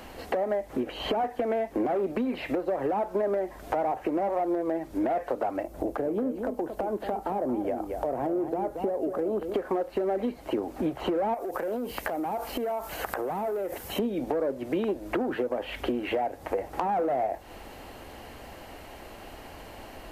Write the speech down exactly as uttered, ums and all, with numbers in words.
з тими і всякими найбільш безоглядними парафінованими методами. Українська повстанча армія, організація українських націоналістів і ціла українська нація склали в цій боротьбі дуже важкі жертви. Але